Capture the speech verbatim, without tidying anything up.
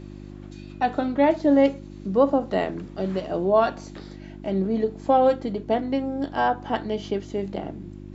I congratulate both of them on their awards, and we look forward to deepening our partnerships with them.